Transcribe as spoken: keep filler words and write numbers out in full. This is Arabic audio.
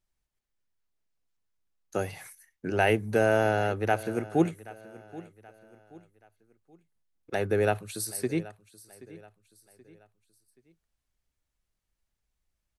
طيب، اللعيب ده بيلعب في ليفربول. اللعيب ده بيلعب في مانشستر سيتي.